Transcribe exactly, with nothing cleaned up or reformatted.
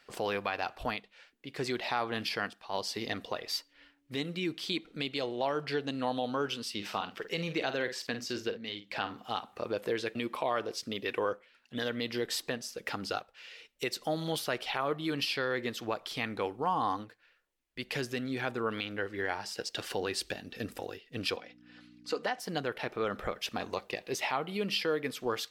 portfolio by that point because you would have an insurance policy in place. Then do you keep maybe a larger than normal emergency fund for any of the other expenses that may come up? If there's a new car that's needed or another major expense that comes up. It's almost like, how do you insure against what can go wrong? Because then you have the remainder of your assets to fully spend and fully enjoy. So that's another type of an approach I might look at, is how do you insure against worst